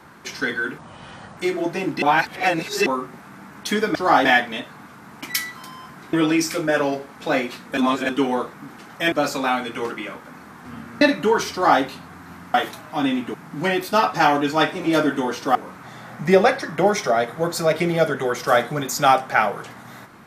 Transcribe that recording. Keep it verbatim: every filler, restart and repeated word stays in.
is triggered, it will then and zipper to the drive magnet, release the metal plate along the door, and thus allowing the door to be open. Magnetic door strike on any door. When it's not powered, is like any other door strike. The electric door strike works like any other door strike when it's not powered.